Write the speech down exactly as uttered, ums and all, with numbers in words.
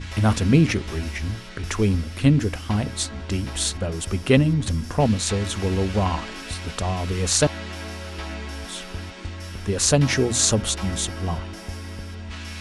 In that immediate region, between the kindred heights and deeps, those beginnings and promises will arise that are the essentials, the essential substance of life.